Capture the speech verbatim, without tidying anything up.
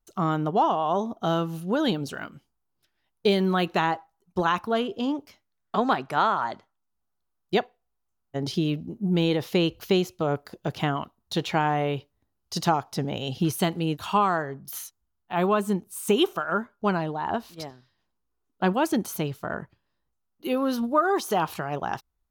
on the wall of William's room in like that blacklight ink. Oh my God. Yep. And he made a fake Facebook account to try to talk to me. He sent me cards. I wasn't safer when I left. Yeah. I wasn't safer. It was worse after I left.